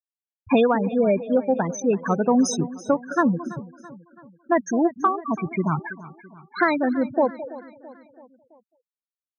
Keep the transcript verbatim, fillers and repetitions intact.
裴婉月几乎把谢桥的东西都看了起来，那竹筐他是知道的，看上去破破。